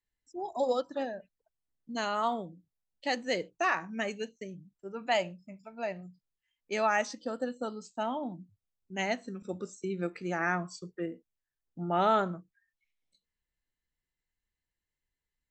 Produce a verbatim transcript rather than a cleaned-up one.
Outra, não. Quer dizer, tá, mas assim, tudo bem, sem problema. Eu acho que outra solução, né, se não for possível criar um super humano,